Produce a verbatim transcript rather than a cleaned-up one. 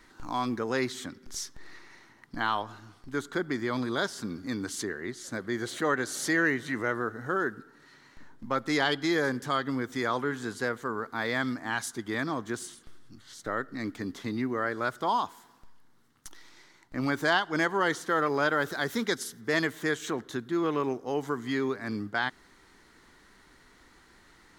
on Galatians. Now, this could be the only lesson in the series. That'd be the shortest series you've ever heard. But the idea in talking with the elders is if ever I am asked again, I'll just start and continue where I left off. And with that, whenever I start a letter, I, th- I think it's beneficial to do a little overview and back.